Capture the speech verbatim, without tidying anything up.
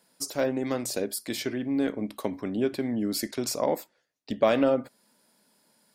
Teilnehmern selbst geschriebene und komponierte Musicals auf, die beinahe